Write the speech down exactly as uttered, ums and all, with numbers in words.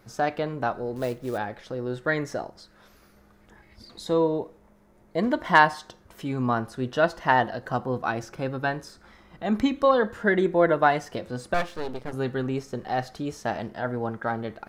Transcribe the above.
Second, that will make you actually lose brain cells. So in the past few months, we just had a couple of ice cave events, and people are pretty bored of ice caves, especially because they've released an S T set and everyone grinded